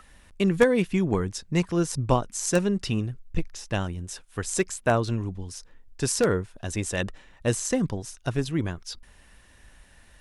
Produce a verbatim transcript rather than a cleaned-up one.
In very few words, Nicholas bought seventeen picked stallions for six thousand rubles to serve, as he said, as samples of his remounts.